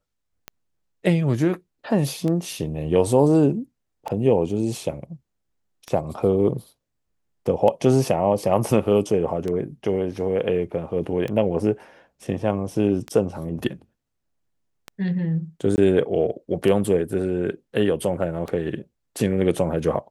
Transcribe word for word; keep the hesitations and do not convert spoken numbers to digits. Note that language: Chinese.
哎，我觉得看心情呢，有时候是朋友就是想想喝的话，就是想要想要真的喝醉的话，就会就会就会哎，可能喝多一点。但我是倾向是正常一点，嗯哼，就是我我不用醉，就是哎有状态，然后可以进入那个状态就好。